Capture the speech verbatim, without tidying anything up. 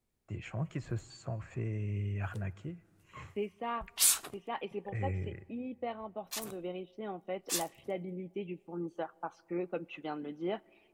Des gens qui se sont fait arnaquer. C'est ça, c'est ça. Et c'est pour ça que c'est Et hyper important de vérifier en fait la fiabilité du fournisseur. Parce que, comme tu viens de le dire,